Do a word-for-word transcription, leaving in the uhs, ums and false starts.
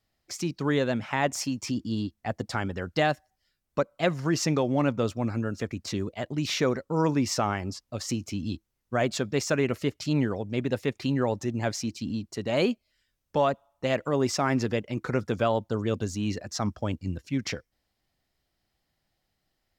sixty-three of them had C T E at the time of their death, but every single one of those one hundred fifty-two at least showed early signs of C T E, right? So if they studied a fifteen-year-old, maybe the fifteen-year-old didn't have C T E today, but they had early signs of it and could have developed the real disease at some point in the future.